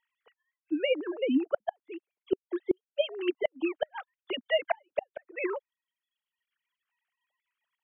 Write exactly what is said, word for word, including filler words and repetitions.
ਮੈਨੂੰ ਨਹੀਂ ਪਤਾ ਸੀ ਕਿ ਤੁਸੀਂ ਇੰਨੀ ਚੰਗੀ ਤਰ੍ਹਾਂ ਚਿੱਤਰਕਾਰੀ ਕਰ ਸਕਦੇ ਹੋ।